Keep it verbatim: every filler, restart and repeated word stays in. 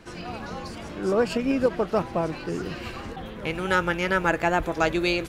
Lo he seguido por todas partes. En una mañana marcada por la lluvia y el